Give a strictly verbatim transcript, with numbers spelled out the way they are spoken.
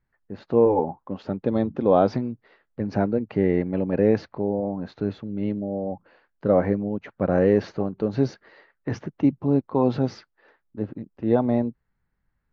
Esto constantemente lo hacen pensando en que me lo merezco, esto es un mimo, trabajé mucho para esto. Entonces, este tipo de cosas definitivamente